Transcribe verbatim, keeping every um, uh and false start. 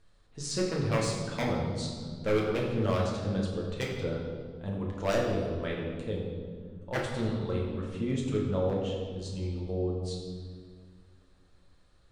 His second House of Commons, though it recognised him as protector and would gladly have made him king, obstinately refused to acknowledge his new lords.